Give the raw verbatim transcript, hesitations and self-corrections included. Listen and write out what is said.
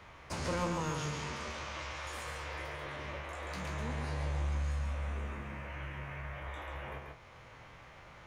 промажу.